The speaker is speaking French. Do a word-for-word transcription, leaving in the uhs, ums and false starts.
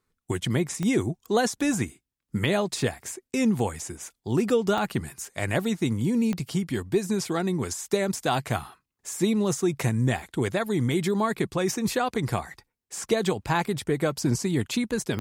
which makes you less busy. Mail checks, invoices, legal documents, and everything you need to keep your business running with Stamps dot com. Seamlessly connect with every major marketplace and shopping cart. Schedule package pickups and see your cheapest and